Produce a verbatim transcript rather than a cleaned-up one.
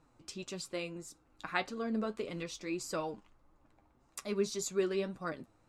teach us things. I had to learn about the industry, so it was just really important